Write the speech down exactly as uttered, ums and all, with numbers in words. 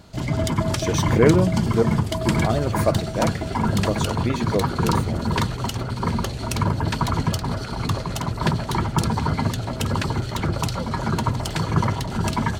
Se skrillen der úteinlik foar tebek omdat se it risiko te groot finen.